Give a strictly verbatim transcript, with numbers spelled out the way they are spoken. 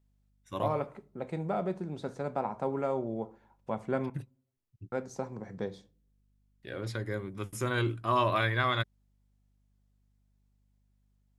اه بصراحه. لك لكن بقى بقية المسلسلات بقى العتاولة و... وافلام الحاجات دي الصراحة ما بحبهاش. يا باشا جامد، بس انا ال- اه اي نعم انا